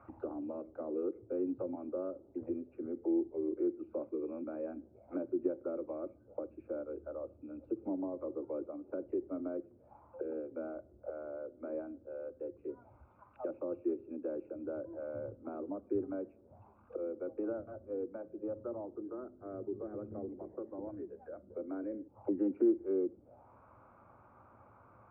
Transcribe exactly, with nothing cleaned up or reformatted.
İttihamlar qalır. Eyni zamanda bildiyiniz kimi bu ev dustaqlığının müəyyən məhdudiyyətləri var. Bakı şəhəri ərazisindən çıxmamaq, Azərbaycanı tərk etməmək e, və e, müəyyən e, deyək ki, yaşayış yerisini dəyişəndə e, məlumat vermək e, və belə e, məhdudiyyətlər altında e, burada hələ qalmaqda davam edəcəm və mənim bugünkü e,